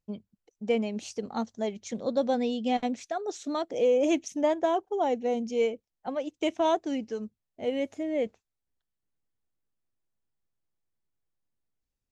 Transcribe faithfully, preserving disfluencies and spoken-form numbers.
denemiştim altlar için. O da bana iyi gelmişti ama sumak e, hepsinden daha kolay bence. Ama ilk defa duydum. Evet, evet.